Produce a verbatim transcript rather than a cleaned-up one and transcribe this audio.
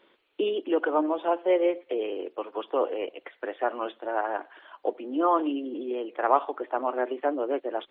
Y lo que vamos a hacer es, eh, por supuesto, eh, expresar nuestra opinión y, y el trabajo que estamos realizando desde la